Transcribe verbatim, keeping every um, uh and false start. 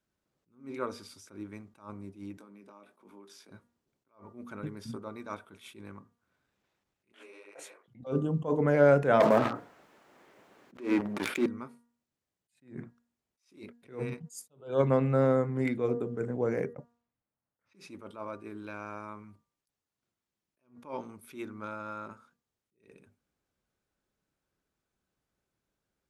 Non mi ricordo se sono stati venti anni di Donnie Darko, forse. Però comunque hanno rimesso Donnie Darko al cinema. E... Ricordi un po' come la trama? Del de film? Sì. Sì. Che ho visto, però non mi ricordo bene qual era. Sì, sì, parlava del... È un po' un film... Eh...